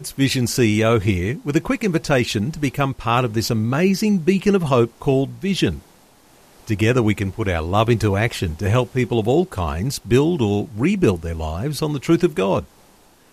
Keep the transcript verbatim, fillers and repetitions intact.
It's Vision C E O here with a quick invitation to become part of this amazing beacon of hope called Vision. Together we can put our love into action to help people of all kinds build or rebuild their lives on the truth of God.